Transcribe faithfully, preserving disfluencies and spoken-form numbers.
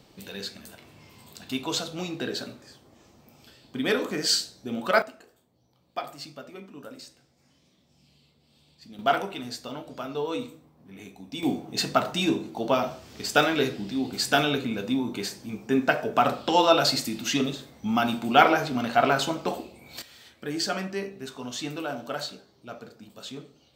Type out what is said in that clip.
interés general. Aquí hay cosas muy interesantes. Primero, que es democrática, participativa y pluralista. Sin embargo, quienes están ocupando hoy el Ejecutivo, ese partido que copa, que está en el Ejecutivo, que está en el Legislativo y que intenta copar todas las instituciones, manipularlas y manejarlas a su antojo, precisamente desconociendo la democracia, la participación